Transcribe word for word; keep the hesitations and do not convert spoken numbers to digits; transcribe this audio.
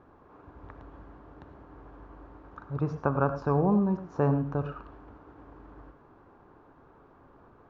реставрационный центр